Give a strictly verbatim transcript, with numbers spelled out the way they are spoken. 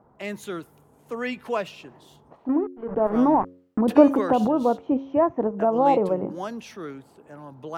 answer three questions. В смысле давно? Мы только с тобой вообще сейчас разговаривали.